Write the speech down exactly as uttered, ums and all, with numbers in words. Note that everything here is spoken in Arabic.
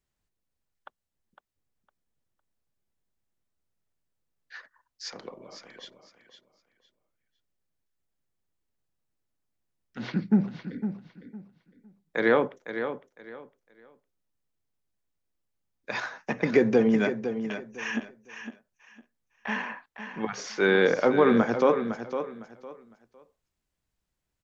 صلى الله عليه وسلم. رياض رياض رياض رياض جدة مينا جدة مينا. بس آه، أكبر المحيطات المحيطات المحيطات